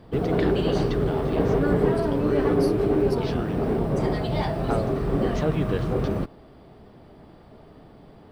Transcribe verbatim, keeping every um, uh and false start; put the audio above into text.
I'll tell you this.